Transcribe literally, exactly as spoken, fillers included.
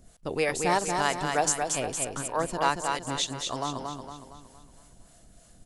but we are satisfied to rest the case on orthodox admissions alone.